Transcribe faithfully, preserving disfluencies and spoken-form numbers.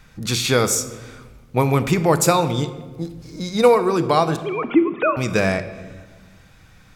Just, just when when people are telling me, you, you know what really bothers me? When people tell me that